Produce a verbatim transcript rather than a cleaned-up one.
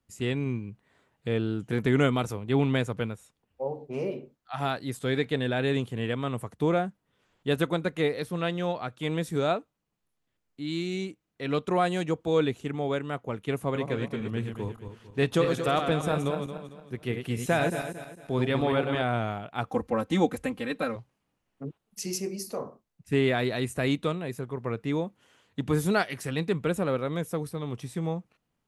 Recién el treinta y uno de marzo, llevo un mes apenas. Ok. Ajá, y estoy de que en el área de ingeniería manufactura. Y haz de cuenta que es un año aquí en mi ciudad y el otro año yo puedo elegir moverme a cualquier fábrica de de México. De hecho, estaba pensando de que quizás podría moverme a, a Corporativo, que está en Querétaro. Sí, sí he visto. Sí, ahí, ahí está Eaton, ahí está el Corporativo. Y pues es una excelente empresa, la verdad me está gustando muchísimo.